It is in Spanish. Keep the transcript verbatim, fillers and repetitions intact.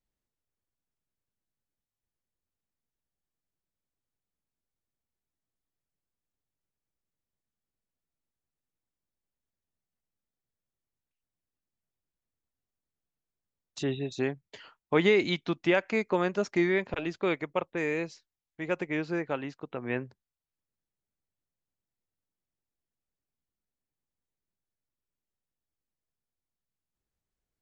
Sí, sí, sí. Oye, ¿y tu tía que comentas que vive en Jalisco, de qué parte es? Fíjate que yo soy de Jalisco también.